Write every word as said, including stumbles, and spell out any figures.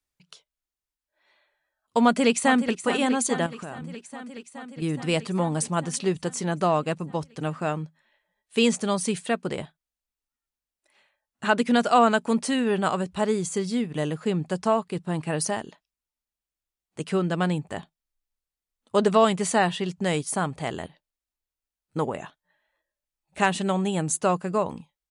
Om man till exempel på ena sidan sjön, Gud vet hur många som hade slutat sina dagar på botten av sjön. Finns det någon siffra på det? Hade kunnat ana konturerna av ett pariserhjul eller skymta taket på en karusell. Det kunde man inte. Och det var inte särskilt nöjsamt heller. Nåja, kanske någon enstaka gång.